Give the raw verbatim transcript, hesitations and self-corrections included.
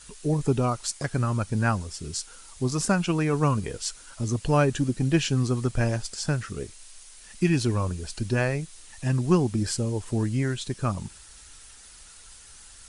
orthodox economic analysis was essentially erroneous as applied to the conditions of the past century. It is erroneous today and will be so for years to come.